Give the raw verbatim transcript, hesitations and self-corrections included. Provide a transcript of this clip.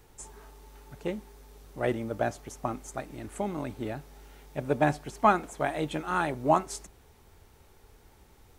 Okay, rating the best response slightly informally here. If the best response where agent I wants to